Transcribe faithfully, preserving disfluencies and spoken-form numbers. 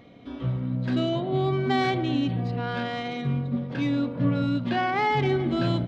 So many times you prove that in the